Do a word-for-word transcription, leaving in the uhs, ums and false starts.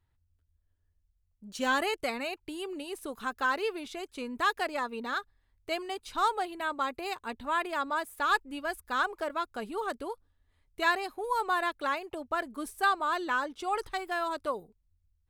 જ્યારે તેણે ટીમની સુખાકારી વિશે ચિંતા કર્યા વિના તેમને છ મહિના માટે અઠવાડિયામાં સાત દિવસ કામ કરવા કહ્યું હતું ત્યારે હું અમારા ક્લાયન્ટ ઉપર ગુસ્સામાં લાલચોળ થઈ ગયો હતો.